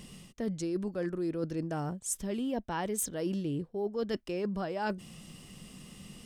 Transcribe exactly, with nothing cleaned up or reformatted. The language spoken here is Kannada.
ಜೇಬುಗಳ್ರು ಇರೋದ್ರಿಂದ ಸ್ಥಳೀಯ ಪ್ಯಾರಿಸ್ ರೈಲ್ಲಿ ಹೋಗೋದಕ್ಕೆ ಭಯ ಆಗ್